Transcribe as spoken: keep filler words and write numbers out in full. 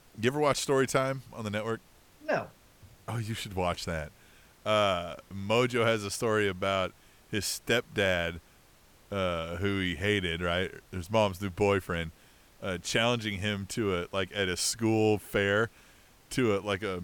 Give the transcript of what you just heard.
You ever watch Storytime on the network? No. Oh, you should watch that. Uh, Mojo has a story about his stepdad, uh, who he hated, right? His mom's new boyfriend, uh, challenging him to a, like at a school fair to a, like a